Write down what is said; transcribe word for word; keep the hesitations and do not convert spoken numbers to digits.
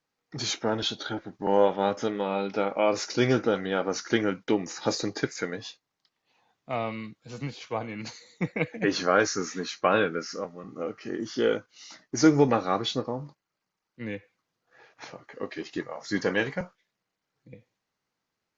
Die spanische Treppe. Boah, warte mal. Da, ah, das klingelt bei mir, aber es klingelt dumpf. Hast du einen Tipp für mich? Ähm, es ist nicht Spanien. Ich weiß es nicht. Spanien ist. Oh Mann, okay. Ich, äh, ist irgendwo im arabischen Raum? Nee, Fuck. Okay, ich gebe auf. Südamerika? nee.